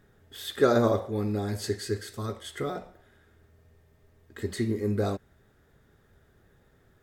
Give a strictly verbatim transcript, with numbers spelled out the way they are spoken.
Skyhawk one nine six six Foxtrot. Continue inbound.